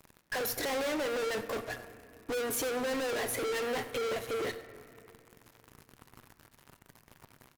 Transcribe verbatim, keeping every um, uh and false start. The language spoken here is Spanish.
Australia ganó la Copa, venciendo a Nueva Zelanda en la final.